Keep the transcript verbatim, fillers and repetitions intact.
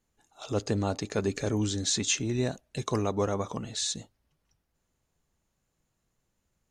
alla tematica dei Carusi in Sicilia e collaborava con essi.